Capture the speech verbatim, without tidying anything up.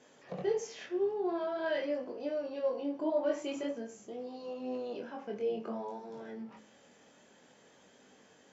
That's true what you you you you go overseas just to sleep half a day gone